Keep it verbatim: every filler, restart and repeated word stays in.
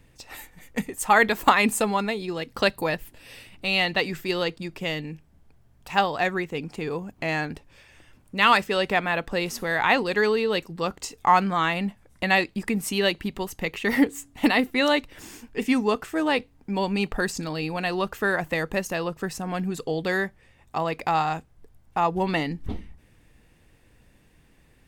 It's hard to find someone that you like click with and that you feel like you can tell everything to. And now I feel like I'm at a place where I literally like looked online and I you can see like people's pictures. And I feel like if you look for like, well, me personally, when I look for a therapist, I look for someone who's older, uh, like uh, a woman.